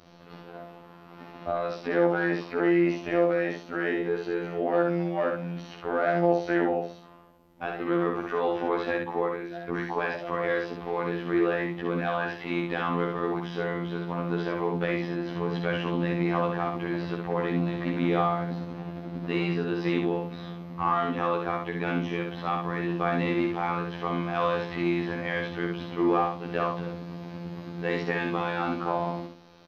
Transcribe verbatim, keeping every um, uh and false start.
Uh, Steel Base three, Steel Base three, this is Warden, Warden, scramble seals. At the River Patrol Force Headquarters, the request for air support is relayed to an L S T downriver, which serves as one of the several bases for Special Navy helicopters supporting the P B Rs. These are the Seawolves, armed helicopter gunships operated by Navy pilots from L S Ts and airstrips throughout the Delta. They stand by on call.